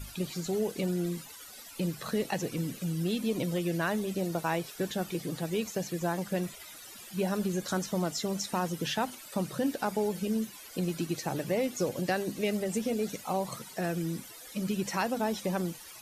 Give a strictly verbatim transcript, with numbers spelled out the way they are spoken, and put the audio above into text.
wirklich so im, im, also im, im Medien, im regionalen Medienbereich wirtschaftlich unterwegs, dass wir sagen können, wir haben diese Transformationsphase geschafft, vom Print-Abo hin in die digitale Welt. So, und dann werden wir sicherlich auch ähm, im Digitalbereich, wir haben